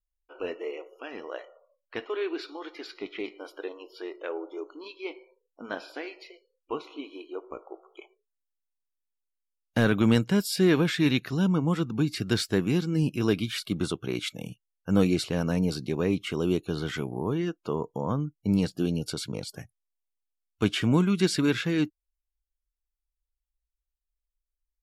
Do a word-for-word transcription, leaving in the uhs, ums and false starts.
пи ди эф-файла, который вы сможете скачать на странице аудиокниги на сайте после ее покупки. Аргументация вашей рекламы может быть достоверной и логически безупречной, но если она не задевает человека за живое, то он не сдвинется с места. Почему люди совершают